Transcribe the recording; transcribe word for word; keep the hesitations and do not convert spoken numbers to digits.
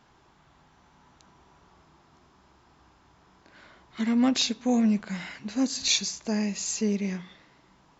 аромат шиповника двадцать шестая серия